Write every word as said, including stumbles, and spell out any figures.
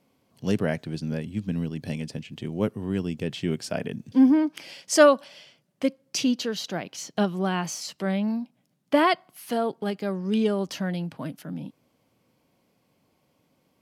labor activism that you've been really paying attention to? What really gets you excited? Mm-hmm. So the teacher strikes of last spring, that felt like a real turning point for me.